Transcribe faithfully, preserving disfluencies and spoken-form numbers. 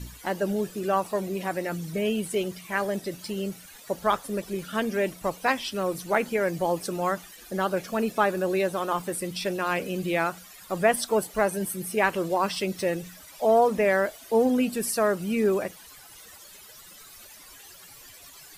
At the Murthy Law Firm, we have an amazing, talented team of approximately one hundred professionals right here in Baltimore, another twenty-five in the liaison office in Chennai, India, a West Coast presence in Seattle, Washington, all there only to serve you at